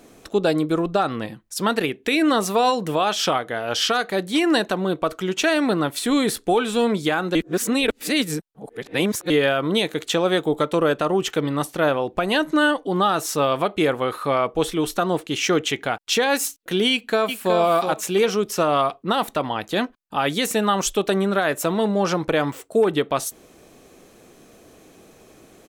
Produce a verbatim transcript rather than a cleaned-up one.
откуда они берут данные. Смотри, ты назвал два шага. Шаг один — это мы подключаем и на всю используем Яндекс. Мне, как человеку, который это ручками настраивал, понятно. У нас, во-первых, после установки счетчика часть кликов, кликов отслеживается на автомате. А если нам что-то не нравится, мы можем прям в коде поставить